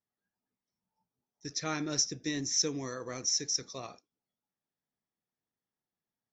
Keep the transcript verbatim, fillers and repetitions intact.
The time must have been somewhere around six o'clock.